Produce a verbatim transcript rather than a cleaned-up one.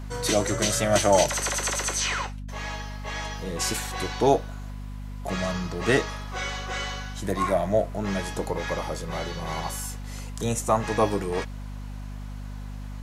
違う曲にしてみましょう。えー、シフトとコマンドで左側も同じところから始まります。インスタントダブルを